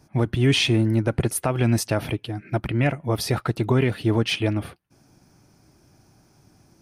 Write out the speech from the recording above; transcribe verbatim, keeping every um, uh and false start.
Вопиющая недопредставленность Африки, например, во всех категориях его членов.